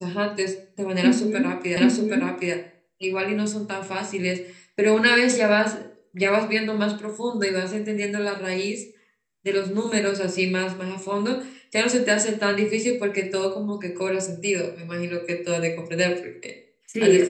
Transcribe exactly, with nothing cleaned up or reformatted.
Ajá, de, de manera súper Ujú, rápida, súper ujú. rápida. Igual y no son tan fáciles, pero una vez ya vas, ya vas viendo más profundo y vas entendiendo la raíz de los números así más, más a fondo, ya no se te hace tan difícil porque todo como que cobra sentido. Me imagino que todo de comprender porque al Sí,